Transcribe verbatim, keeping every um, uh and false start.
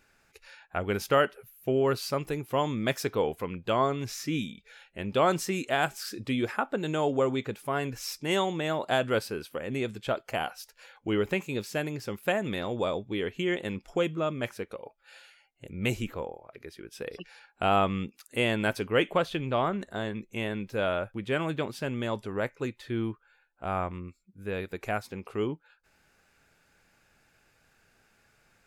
I'm going to start for something from Mexico, from Don C. And Don C asks, do you happen to know where we could find snail mail addresses for any of the Chuck cast? We were thinking of sending some fan mail while we are here in Puebla, Mexico. In Mexico, I guess you would say. Um, and that's a great question, Don. And, and uh, we generally don't send mail directly to um, the, the cast and crew.